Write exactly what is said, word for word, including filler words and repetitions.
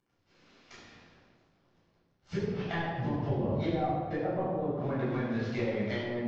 At Buffalo. Yeah, Buffalo is going to win this game, and